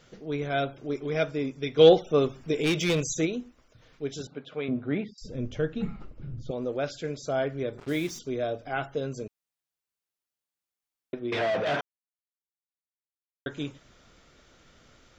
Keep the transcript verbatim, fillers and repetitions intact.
we have we, we have the, the Gulf of the Aegean Sea, which is between Greece and Turkey. So on the western side, we have Greece, we have Athens, and we have Turkey.